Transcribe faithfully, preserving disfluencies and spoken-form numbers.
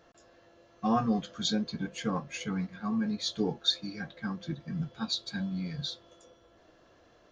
Arnold presented a chart showing how many storks he had counted in the past ten years.